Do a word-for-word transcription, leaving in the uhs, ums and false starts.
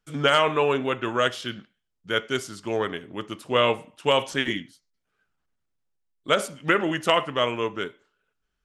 now knowing what direction that this is going in with the twelve, twelve teams. Let's remember we talked about it a little bit.